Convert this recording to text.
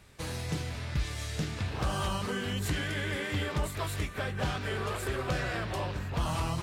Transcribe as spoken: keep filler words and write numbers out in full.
А ми ті московські кайдани розірвемо.